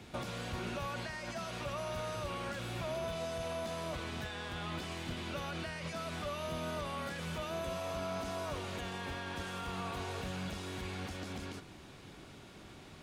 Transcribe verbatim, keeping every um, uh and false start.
Lord, let your glory fall now. Lord, let your glory fall now.